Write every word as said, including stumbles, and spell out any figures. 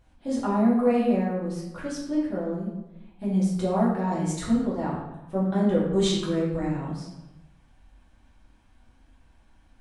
His iron-gray hair was crisply curly, and his dark eyes twinkled out from under bushy gray brows.